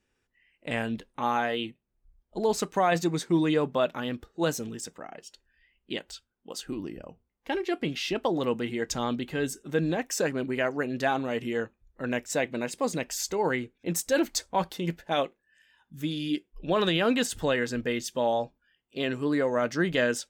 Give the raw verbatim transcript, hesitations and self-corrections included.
And I, a little surprised it was Julio, but I am pleasantly surprised it was Julio. Kind of jumping ship a little bit here, Tom, because the next segment we got written down right here, or next segment, I suppose next story, instead of talking about the one of the youngest players in baseball, in Julio Rodriguez,